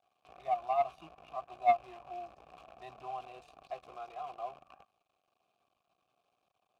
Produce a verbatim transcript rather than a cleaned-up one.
We got a lot of super truckers out here who've been doing this X amount of, I don't know,